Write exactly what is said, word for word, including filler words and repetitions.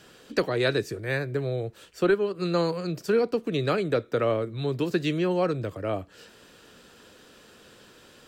とか嫌ですよね。でも、それも、な、それが特にないんだったら、もうどうせ寿命があるんだから、